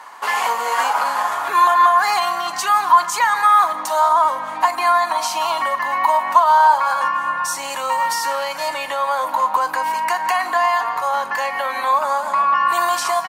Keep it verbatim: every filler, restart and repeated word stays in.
Mama wewe ni chungu cha moto, hadi wanashindwa kukopoa. Siruhusu wenye midomo kwa kafika kando yako akadonoa. Nimesha